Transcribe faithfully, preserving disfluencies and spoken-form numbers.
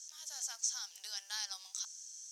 น่าจะสักสามเดือนได้แล้วมั้งค่ะ